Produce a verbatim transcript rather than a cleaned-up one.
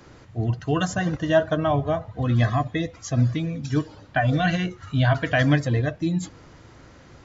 और थोड़ा सा इंतज़ार करना होगा। और यहाँ पे समथिंग जो टाइमर है, यहाँ पे टाइमर चलेगा तीन सौ